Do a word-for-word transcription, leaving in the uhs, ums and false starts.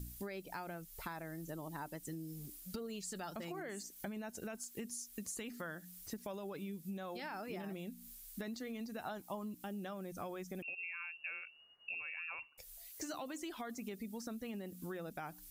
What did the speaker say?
break out of patterns and old habits and beliefs about of things. Of course. I mean, that's, that's, it's, it's safer to follow what you know. Yeah, oh, yeah. You know what I mean? Venturing into the un- unknown is always going to, because it's obviously hard to give people something and then reel it back.